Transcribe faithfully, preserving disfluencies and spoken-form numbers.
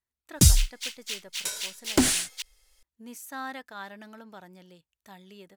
ഇത്ര കഷ്ടപ്പെട്ട് ചെയ്ത പ്രപ്പോസലായിരുന്നു. നിസ്സാര കാരണങ്ങളും പറഞ്ഞല്ലേ തള്ളിയത്.